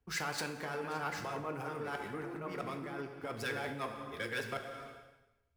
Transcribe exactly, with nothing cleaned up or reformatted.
शासनकालमा ब्राह्मणहरूलाई बङ्गाल कब्जा गर्न